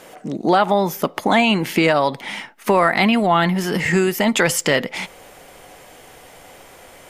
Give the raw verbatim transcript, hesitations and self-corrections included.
levels the playing field for anyone who's who's interested.